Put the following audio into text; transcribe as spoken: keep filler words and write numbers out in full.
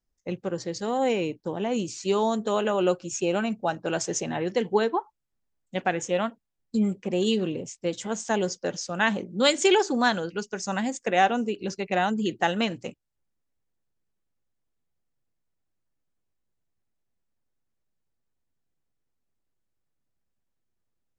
El proceso de toda la edición, todo lo, lo que hicieron en cuanto a los escenarios del juego, me parecieron increíbles. De hecho, hasta los personajes, no en sí los humanos, los personajes crearon, los que crearon digitalmente.